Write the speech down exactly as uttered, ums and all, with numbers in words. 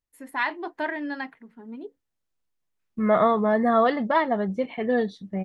بس ساعات بضطر ان انا اكله، فاهماني؟ ما اه ما انا هقولك بقى على بديل حلو للشوفان.